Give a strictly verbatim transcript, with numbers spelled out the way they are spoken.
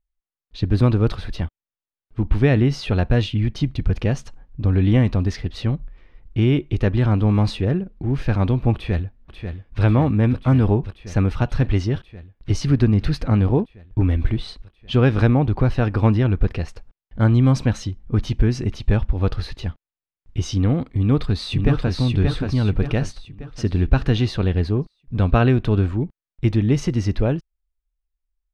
J'ai besoin de votre soutien. Vous pouvez aller sur la page Utip du podcast, dont le lien est en description, et établir un don mensuel ou faire un don ponctuel. Vraiment, même un euro, ça me fera très plaisir. Et si vous donnez tous un euro, ou même plus, j'aurai vraiment de quoi faire grandir le podcast. Un immense merci aux tipeuses et tipeurs pour votre soutien. Et sinon, une autre super une autre façon super de soutenir le podcast, c'est de le partager sur les réseaux, d'en parler autour de vous et de laisser des étoiles